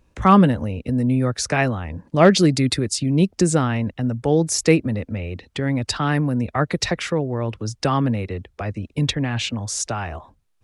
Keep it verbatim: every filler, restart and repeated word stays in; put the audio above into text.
prominently in the New York skyline, largely due to its unique design and the bold statement it made during a time when the architectural world was dominated by the international style.